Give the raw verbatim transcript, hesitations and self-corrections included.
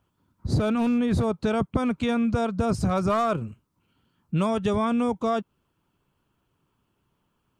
सन उन्नीस सौ तिरपन के अंदर दस हज़ार नौजवानों का